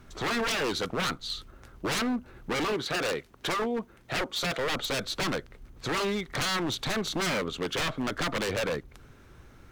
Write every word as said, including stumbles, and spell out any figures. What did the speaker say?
Three ways at once. One, relieves headache. Two, helps settle upset stomach. Three, calms tense nerves which often accompany headache.